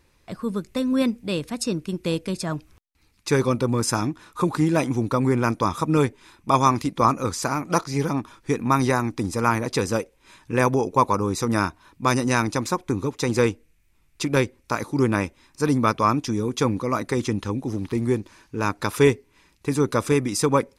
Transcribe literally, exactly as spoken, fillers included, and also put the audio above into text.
tại khu vực Tây Nguyên để phát triển kinh tế cây trồng. Trời còn tờ mờ sáng, không khí lạnh vùng cao nguyên lan tỏa khắp nơi. Bà Hoàng Thị Toán ở xã Đắc Di Răng, huyện Mang Giang, tỉnh Gia Lai đã trở dậy. Leo bộ qua quả đồi sau nhà, bà nhẹ nhàng chăm sóc từng gốc chanh dây. Trước đây, tại khu đồi này, gia đình bà Toán chủ yếu trồng các loại cây truyền thống của vùng Tây Nguyên là cà phê. Thế rồi cà phê bị sâu bệnh,